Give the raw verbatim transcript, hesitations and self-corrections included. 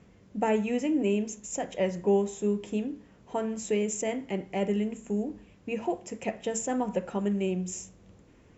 by using names such as Goh Soo Khim Hon Sui Sen and Adeline Foo we hope to capture some of the common names